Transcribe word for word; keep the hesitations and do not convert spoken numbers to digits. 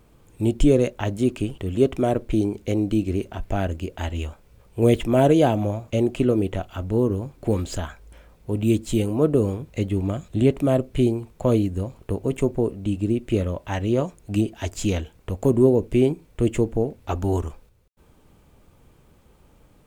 Nitiere Ajiki to liet mar piny en digri apar gi ariyo. Ng'wech mar yamo en kilomita aboro kuom saa. Odiechieng' modong' e juma, liet mar piny koidho to ochopo digri piero ariyo gi achiel, to koduogo piny to chopo aboro.